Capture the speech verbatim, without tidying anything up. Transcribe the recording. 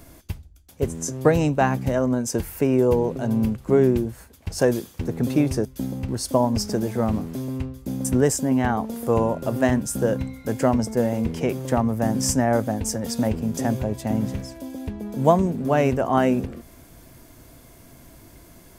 It's bringing back elements of feel and groove so that the computer responds to the drummer. It's listening out for events that the drummer's doing, kick drum events, snare events, and it's making tempo changes. One way that I